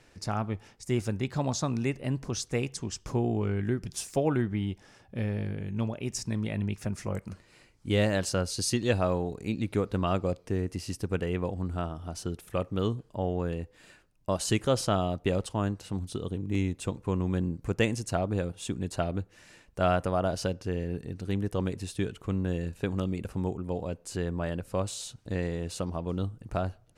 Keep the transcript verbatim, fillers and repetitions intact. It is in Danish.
etape. Stefan, det kommer sådan lidt an på status på øh, løbets forløbige øh, nummer et, nemlig Annemiek van Vleuten. Ja, altså Cecilia har jo egentlig gjort det meget godt de, de sidste par dage, hvor hun har, har siddet flot med, og, øh, og sikret sig bjergetrøjen, som hun sidder rimelig tungt på nu, men på dagens etape her, syvende etape, der, der var der altså et, et rimelig dramatisk styrt, kun øh, fem hundrede meter fra mål, hvor at øh, Marianne Vos, øh, som har vundet et par